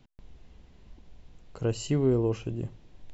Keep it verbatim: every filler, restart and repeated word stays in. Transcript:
красивые лошади